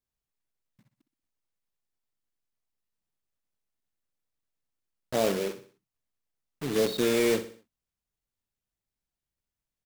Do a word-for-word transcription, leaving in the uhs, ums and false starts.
हाँ भाई, जैसे